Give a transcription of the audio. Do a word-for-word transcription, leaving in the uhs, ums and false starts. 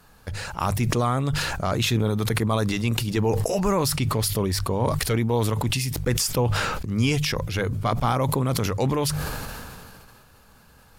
Atitlan a išli sme do také malé dedinky, kde bol obrovský kostolisko, ktorý bol z roku tisícpäťsto niečo, že pár rokov na to, že obrovský